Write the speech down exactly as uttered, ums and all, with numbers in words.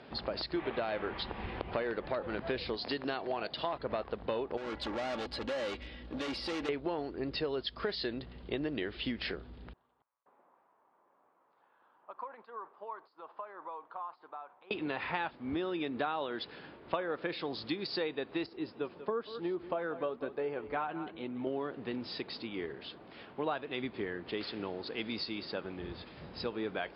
By scuba divers. Fire department officials did not want to talk about the boat or its arrival today. They say they won't until it's christened in the near future. According to reports, the fireboat cost about eight and a half million dollars. Fire officials do say that this is the first new fireboat that they have gotten in more than sixty years. We're live at Navy Pier. Jason Knowles, A B C seven News. Sylvia, back.